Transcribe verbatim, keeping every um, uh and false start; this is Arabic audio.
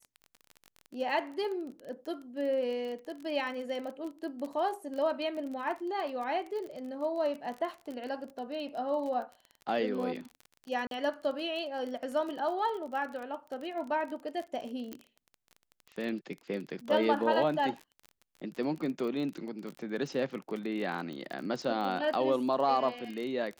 يقدم طب طب يعني زي ما تقول طب خاص، اللي هو بيعمل معادلة يعادل ان هو يبقى تحت العلاج الطبيعي، يبقى هو ايوه انه ايوه يعني علاج طبيعي العظام الاول، وبعده علاج طبيعي، وبعده كده التأهيل. فهمتك فهمتك. ده طيب المرحلة هو انت التالتة. انت ممكن تقولي انت كنت بتدرسي ايه في الكلية؟ يعني كنت مثلا اول بدرس مرة اعرف اللي هي